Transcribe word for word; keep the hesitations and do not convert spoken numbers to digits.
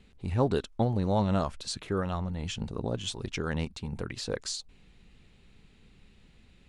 He held it only long enough to secure a nomination to the legislature in eighteen thirty-six.